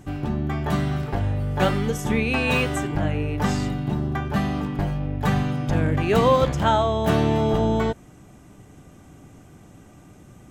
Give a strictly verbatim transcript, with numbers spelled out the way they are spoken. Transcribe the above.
From the streets at night, dirty old town.